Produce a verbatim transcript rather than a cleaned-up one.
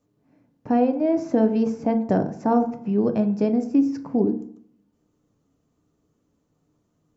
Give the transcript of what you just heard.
Pioneer Service Centre South View and Genesis School